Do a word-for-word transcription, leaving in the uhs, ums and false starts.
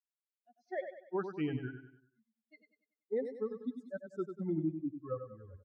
That's straight. Or standard. And further keeps episodes coming weekly throughout the year.